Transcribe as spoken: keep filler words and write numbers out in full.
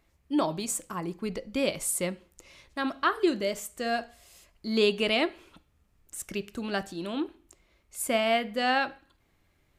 nobis aliquid de esse. Nam aliud est legere scriptum latinum, sed